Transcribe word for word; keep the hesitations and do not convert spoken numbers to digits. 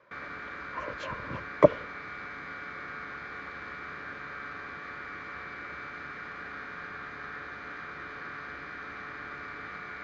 А зачем мне ты?